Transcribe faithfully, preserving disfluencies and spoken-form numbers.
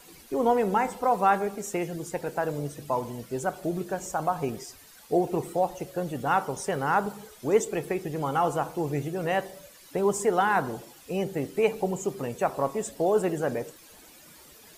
E o nome mais provável é que seja do secretário municipal de Limpeza Pública, Sabá Reis. Outro forte candidato ao Senado, o ex-prefeito de Manaus, Arthur Virgílio Neto, tem oscilado entre ter como suplente a própria esposa, Elizabeth